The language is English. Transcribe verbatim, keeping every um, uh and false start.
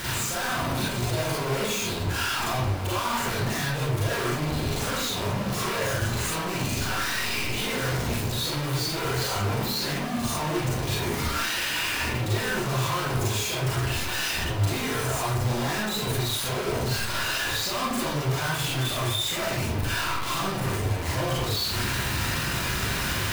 found an elaboration of doctrine and a very personal prayer for me. Here, some of the lyrics I won't sing, I'll read them to you. Dear to the heart of the shepherd, dear are the lambs of his fold. Some from the pastures are straying, hungry and helpless.